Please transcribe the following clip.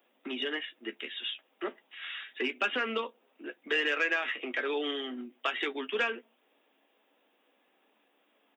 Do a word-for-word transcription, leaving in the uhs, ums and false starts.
millones de pesos, ¿no? Seguís pasando, Bedel Herrera encargó un paseo cultural